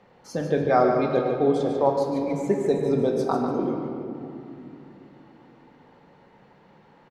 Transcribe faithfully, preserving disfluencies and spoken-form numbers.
Center Gallery that hosts approximately six exhibits annually.